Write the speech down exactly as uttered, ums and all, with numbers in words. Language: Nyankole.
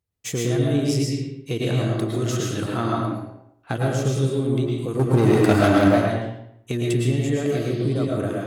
Ishusho y'amaizi eri aha mutwe gw'orushozi ruhango. Hariho orushozi orundi orurikureebeka hagahari, ebicu by'enjura ebirikwiragura